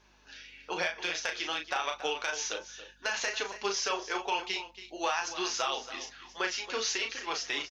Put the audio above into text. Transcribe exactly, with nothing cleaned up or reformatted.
O Raptor está aqui na oitava colocação. Na sétima posição eu coloquei o As dos Alpes, uma skin que eu sempre gostei.